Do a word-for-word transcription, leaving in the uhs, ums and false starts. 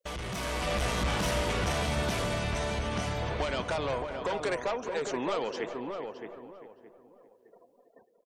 Bueno, Carlos, Concrete House es un nuevo, sí.